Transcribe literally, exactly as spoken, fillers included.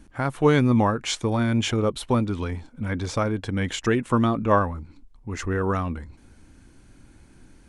Halfway in the march, the land showed up splendidly, and I decided to make straight for Mount Darwin, which we are rounding.